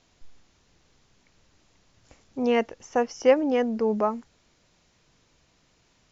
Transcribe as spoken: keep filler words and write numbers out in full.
нет совсем нет дуба